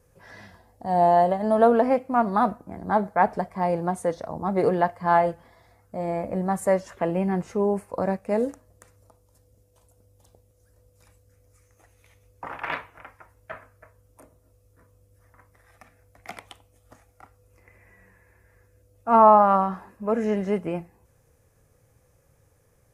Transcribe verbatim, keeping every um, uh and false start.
آه لانه لولا هيك ما ما يعني ما ببعث لك هاي المسج او ما بيقول لك هاي آه المسج. خلينا نشوف اوراكل. اه برج الجدي،